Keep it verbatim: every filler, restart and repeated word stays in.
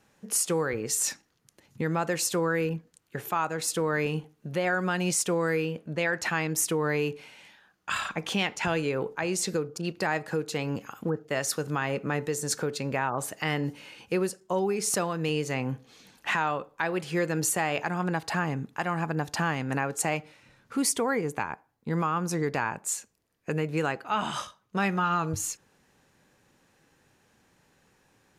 stories, your mother's story, your father's story, their money story, their time story. I can't tell you. I used to go deep dive coaching with this, with my, my business coaching gals. And it was always so amazing how I would hear them say, I don't have enough time. I don't have enough time. And I would say, whose story is that? Your mom's or your dad's? And they'd be like, oh, my mom's.